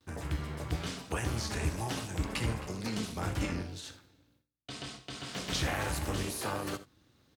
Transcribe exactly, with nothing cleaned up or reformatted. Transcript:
Wednesday morning, can't believe my ears. Jazz police on the